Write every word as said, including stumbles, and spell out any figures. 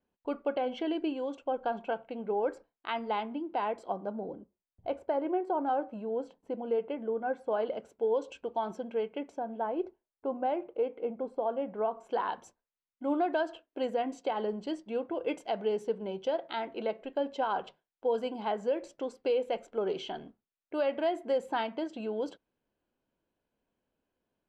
could potentially be used for constructing roads and landing pads on the moon. Experiments on Earth used simulated lunar soil exposed to concentrated sunlight to melt it into solid rock slabs. Lunar dust presents challenges due to its abrasive nature and electrical charge, posing hazards to space exploration. To address this, scientists used